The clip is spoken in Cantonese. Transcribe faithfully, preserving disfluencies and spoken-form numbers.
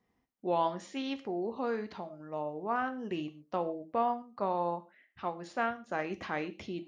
黃師傅去銅鑼灣連道幫個後生仔睇鐵